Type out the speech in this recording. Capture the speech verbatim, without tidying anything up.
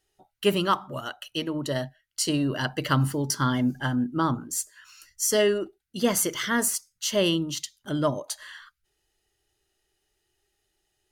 giving up work in order to uh, become full-time um, mums. So, yes, it has changed a lot.